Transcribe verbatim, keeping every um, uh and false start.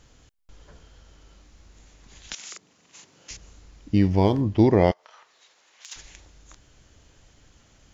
иван дурак